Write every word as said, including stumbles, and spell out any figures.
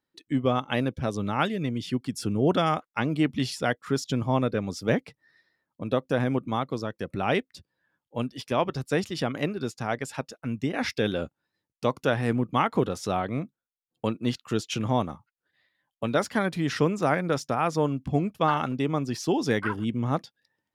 über eine Personalie, nämlich Yuki Tsunoda. Angeblich sagt Christian Horner, der muss weg. Und Doktor Helmut Marko sagt, er bleibt. Und ich glaube tatsächlich, am Ende des Tages hat an der Stelle Doktor Helmut Marko das Sagen und nicht Christian Horner. Und das kann natürlich schon sein, dass da so ein Punkt war, an dem man sich so sehr gerieben hat,